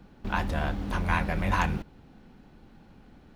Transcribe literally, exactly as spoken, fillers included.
อาจจะทำงานกันไม่ทัน